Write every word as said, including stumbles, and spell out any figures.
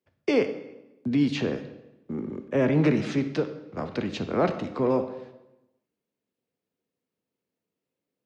E dice Erin Griffith, l'autrice dell'articolo,